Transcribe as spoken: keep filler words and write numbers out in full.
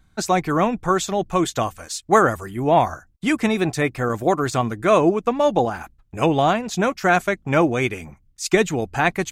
It's like your own personal post office, wherever you are. You can even take care of orders on the go with the mobile app. No lines, no traffic, no waiting. Schedule package